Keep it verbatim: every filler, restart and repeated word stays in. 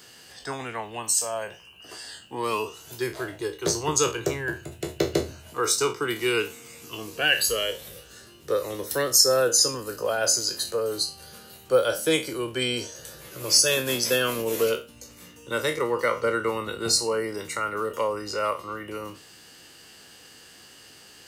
doing it on one side will do pretty good, because the ones up in here are still pretty good on the back side, but on the front side, some of the glass is exposed. But I think it will be, I'm gonna sand these down a little bit, and I think it'll work out better doing it this way than trying to rip all these out and redo them.